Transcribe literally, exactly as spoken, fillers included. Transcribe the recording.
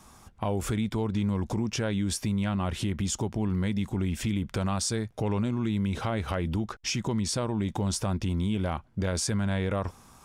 A oferit ordinul Crucea Justinian arhiepiscopul medicului Filip Tănase, colonelului Mihai Haiduc și comisarului Constantin Ilea, de asemenea ierarh